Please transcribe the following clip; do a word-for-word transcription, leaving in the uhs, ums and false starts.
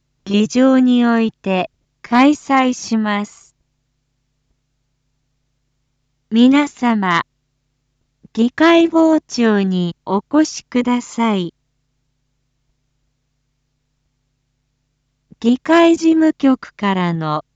議場において開催します。皆様、議会傍聴にお越しください。議会事務局からの